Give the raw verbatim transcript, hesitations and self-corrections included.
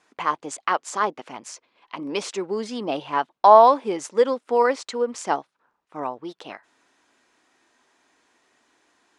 path is outside the fence, and Mister Woozy may have all his little forest to himself, for all we care.